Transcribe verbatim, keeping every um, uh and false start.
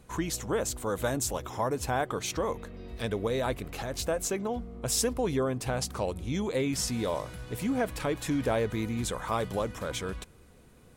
increased risk for events like heart attack or stroke. And a way I can catch that signal? A simple urine test called U A C R. If you have type two diabetes or high blood pressure,